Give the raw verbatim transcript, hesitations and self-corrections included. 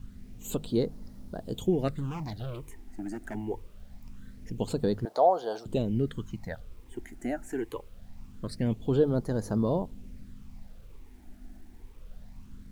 fuck yeah, bah, trouve rapidement des limites si vous êtes comme moi. C'est pour ça qu'avec le temps, j'ai ajouté un autre critère. Ce critère, c'est le temps. Lorsqu'un projet m'intéresse à mort,